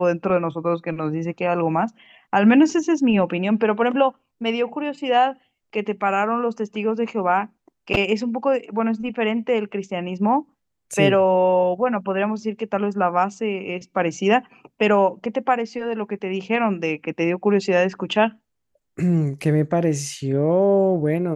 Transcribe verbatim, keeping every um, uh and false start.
dentro de nosotros que nos dice que hay algo más. Al menos esa es mi opinión, pero por ejemplo, me dio curiosidad que te pararon los testigos de Jehová, que es un poco, de- bueno, es diferente del cristianismo, Sí. pero bueno, podríamos decir que tal vez la base es parecida, pero ¿qué te pareció de lo que te dijeron, de que te dio curiosidad de escuchar? ¿Qué me pareció? Bueno.